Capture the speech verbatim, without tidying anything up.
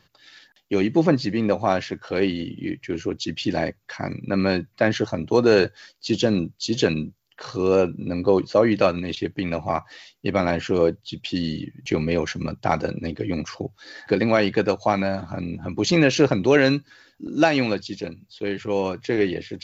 有一部分疾病的话是可以就是说 G P 来看，那么但是很多的急诊急诊科能够遭遇到的那些病的话，一般来说 G P 就没有什么大的那个用处。另外一个的话呢，很很不幸的是很多人滥用了急诊，所以说这个也是